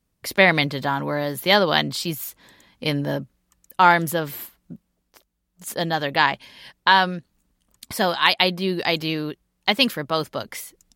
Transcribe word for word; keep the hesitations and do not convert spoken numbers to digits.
experimented on, whereas the other one, she's in the arms of another guy. Um, so I, I do, I do, I think for both books,